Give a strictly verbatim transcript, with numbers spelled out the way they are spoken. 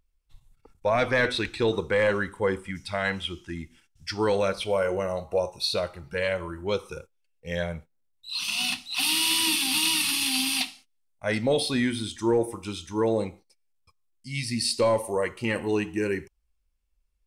Well, I've actually killed the battery quite a few times with the drill. That's why I went out and bought the second battery with it. And I mostly use this drill for just drilling easy stuff where I can't really get a